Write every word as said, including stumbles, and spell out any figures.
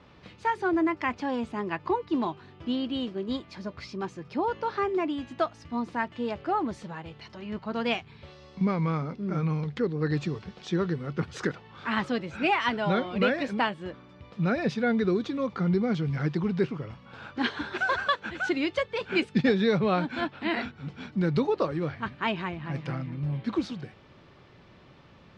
さあそんな中、チョエイさんが今季も B リーグに所属します京都ハンナリーズとスポンサー契約を結ばれたということで、まあまあ、うん、あの京都だけ違うて滋賀県もやってますけど、あそうですね、あのレックスターズなんや知らんけどうちの管理マンションに入ってくれてるからそれ言っちゃっていいんですか？いや違う、まあ、どことは言わへん。はいはいはいはい、はい、びっくりするで。